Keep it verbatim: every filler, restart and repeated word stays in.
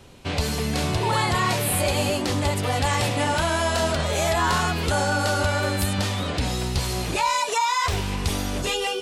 When I sing, that's when I know it all flows.